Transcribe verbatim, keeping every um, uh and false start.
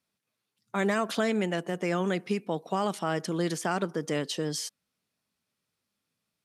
are now claiming that they're the only people qualified to lead us out of the ditches.